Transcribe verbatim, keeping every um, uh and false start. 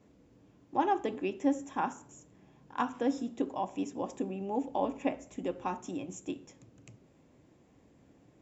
one of the greatest tasks after he took office was to remove all threats to the party and state